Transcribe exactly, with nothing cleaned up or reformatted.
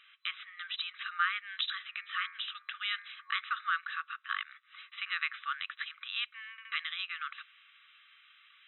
Essen im Stehen vermeiden, stressige Zeiten strukturieren, einfach mal im Körper bleiben. Finger weg von extremen Diäten, keine Regeln und